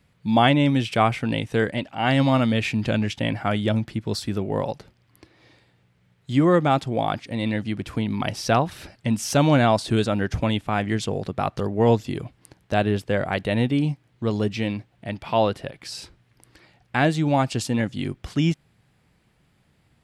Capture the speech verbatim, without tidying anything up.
My name is Joshua Nather, and I am on a mission to understand how young people see the world. You are about to watch an interview between myself and someone else who is under twenty-five years old about their worldview, that is their identity, religion, and politics. As you watch this interview, please